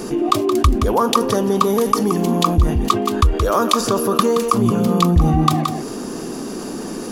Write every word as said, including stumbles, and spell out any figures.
They want to terminate me, oh yeah. They want to suffocate me, oh yeah.